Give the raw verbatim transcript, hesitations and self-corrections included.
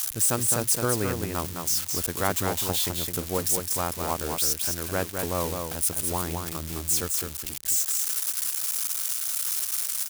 The sun sets early in the mountains, with a gradual hushing of the voice of glad waters, and a red glow as of wine on the encircling peaks.